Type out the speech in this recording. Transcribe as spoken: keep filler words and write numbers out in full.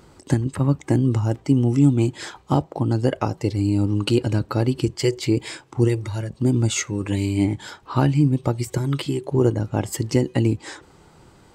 तन फवक्तन भारतीय मूवियों में आपको नज़र आते रहे हैं और उनकी अदाकारी के चर्चे पूरे भारत में मशहूर रहे हैं। हाल ही में पाकिस्तान की एक और अदाकार सज्जल अली